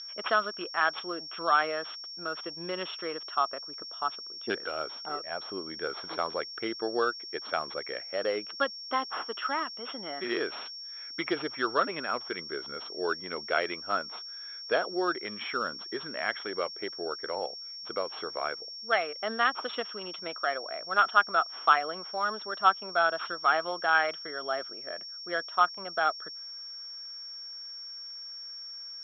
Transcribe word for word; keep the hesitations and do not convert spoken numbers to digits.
It sounds like the absolute driest, most administrative topic we could possibly choose. It does. Uh, it absolutely does. It sounds like paperwork. It sounds like a headache. But that's the trap, isn't it? It is. Because if you're running an outfitting business or, you know, guiding hunts, that word insurance isn't actually about paperwork at all. It's about survival. Right, and that's the shift we need to make right away. We're not talking about filing forms. We're talking about a survival guide for your livelihood. We are talking about